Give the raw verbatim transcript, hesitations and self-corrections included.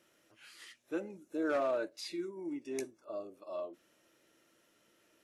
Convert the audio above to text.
Then there are uh, two we did of uh,